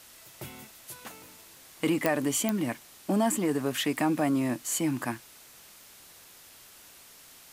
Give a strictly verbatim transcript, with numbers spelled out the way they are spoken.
Рикардо Семлер, унаследовавший компанию «Семка»,